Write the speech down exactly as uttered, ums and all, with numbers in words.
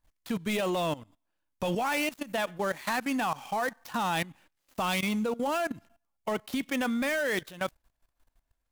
to be alone. But why is it that we're having a hard time finding the one or keeping a marriage and a